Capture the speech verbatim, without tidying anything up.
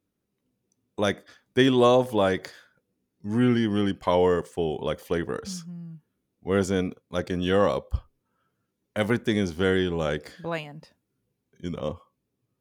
like they love like really really powerful like flavors, mm-hmm. whereas in like in Europe everything is very like bland, you know,